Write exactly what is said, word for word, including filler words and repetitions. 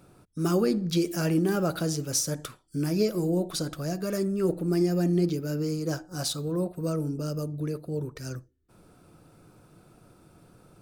Mawejje alina abakazi basatu naye owookusatu ayagala nnyo okumanya banne gye babeera asobole okubalumba abagguleko olutalo.